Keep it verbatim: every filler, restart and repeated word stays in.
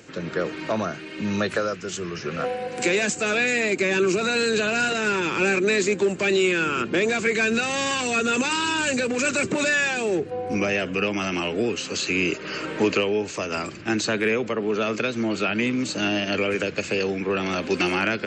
Tanqueu. Home, m'he quedat desil·lusionat. Que ja està bé, que a nosaltres ens agrada, a l'Ernest i companyia. Vinga, fricandó, endavant, que vosaltres podeu! Vaya broma de mal gust, o sigui, ho trobo fatal. Em sap greu per vosaltres, molts ànims, eh, és la veritat que fèieu un programa de puta mare, que